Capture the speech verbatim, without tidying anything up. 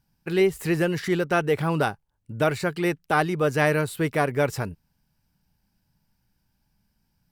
ले सृजनशीलता देखाउँदा दर्शकले ताली बजाएर स्वीकार गर्छन्।